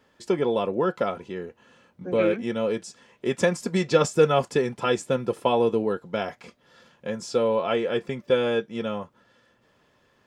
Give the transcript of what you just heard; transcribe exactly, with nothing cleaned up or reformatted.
We still get a lot of work out here, but mm-hmm. you know, it's it tends to be just enough to entice them to follow the work back. And so I, I think that, you know,